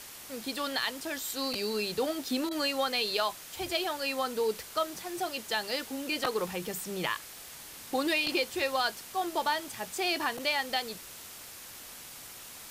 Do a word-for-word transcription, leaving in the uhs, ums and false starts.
기존 안철수, 유의동, 김웅 의원에 이어 최재형 의원도 특검 찬성 입장을 공개적으로 밝혔습니다. 본회의 개최와 특검 법안 자체에 반대한다는 입장